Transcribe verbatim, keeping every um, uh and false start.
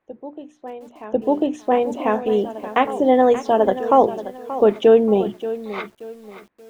The book explains how, the book explains how he accidentally started a cult, what joined me.